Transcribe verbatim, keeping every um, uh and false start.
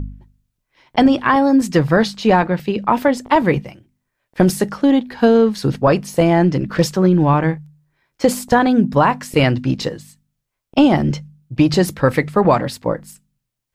And the island's diverse geography offers everything, from secluded coves with white sand and crystalline water to stunning black sand beaches, and beaches perfect for water sports.